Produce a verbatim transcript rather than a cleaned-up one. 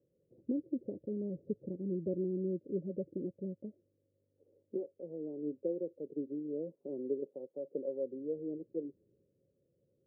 ممكن تعطينا فكرة عن البرنامج والهدف من إطلاقه؟ يعني الدورة التدريبية للإسعافات الأولية هي مثل